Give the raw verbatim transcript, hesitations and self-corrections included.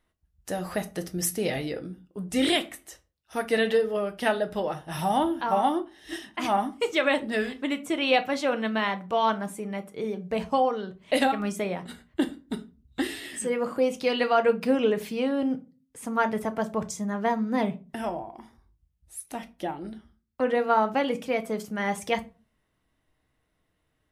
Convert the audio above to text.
det har skett ett mysterium. Och direkt hakade du och Kalle på. Jaha, ja. ja, ja. Jag vet nu. Men det är tre personer med barnasinnet i behåll, ja. kan man ju säga. Så det var skitkul. Det var då Gullfjun som hade tappat bort sina vänner. Ja, stackarn. Och det var väldigt kreativt med skatt.